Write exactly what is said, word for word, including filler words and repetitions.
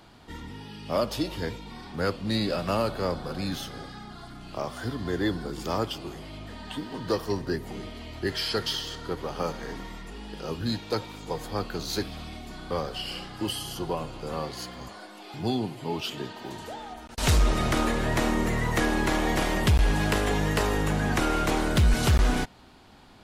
हाँ ठीक है, मैं अपनी अना का मरीज हूँ। आखिर मेरे मिजाज में क्यों दखल दे कोई? एक शख्स कर रहा है अभी तक वफा का जिक्र, काश उस जुबान दराज का मुंह नोच ले कोई।